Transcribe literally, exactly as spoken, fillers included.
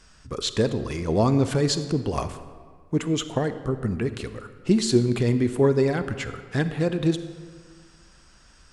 But steadily along the face of the bluff, which was quite perpendicular, he soon came before the aperture and headed his